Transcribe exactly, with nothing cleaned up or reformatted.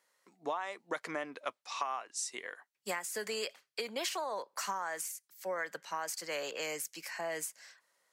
Why recommend a pause here? Yeah, so the initial cause for the pause today is because